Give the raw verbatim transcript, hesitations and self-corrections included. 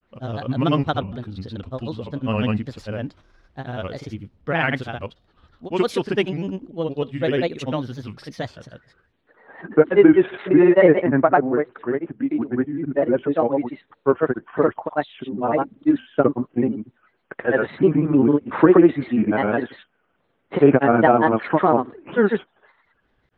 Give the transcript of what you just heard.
uh, among publicans in the polls, often ninety percent, uh, as he brags about. What's your thinking? What, what you rate John as a success? But it is, and by the way, it's great to be with you. That's always the first question. Why do something as seemingly crazy as take on Donald Trump? Here's